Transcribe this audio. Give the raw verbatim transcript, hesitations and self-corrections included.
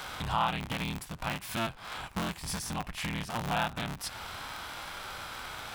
hard in getting into the paint for really consistent opportunities, allowed them to